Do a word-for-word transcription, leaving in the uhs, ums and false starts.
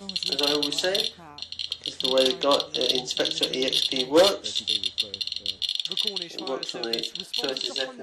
as I always say, is the way uh, Inspector E X P works. It works on a thirty second